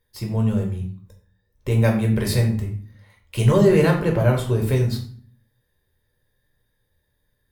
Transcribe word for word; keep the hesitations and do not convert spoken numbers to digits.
testimonio de mí. Tengan bien presente que no deberán preparar su defensa.